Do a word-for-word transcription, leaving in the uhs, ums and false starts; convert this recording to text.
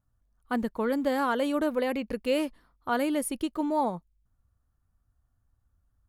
அந்த குழந்தை அலையோட விளையாடிட்டு இருக்கே, அலைல சிக்கிக்குமோ?